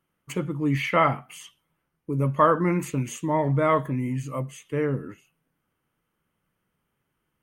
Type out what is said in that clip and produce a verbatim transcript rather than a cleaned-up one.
typically shops, with apartments and small balconies upstairs.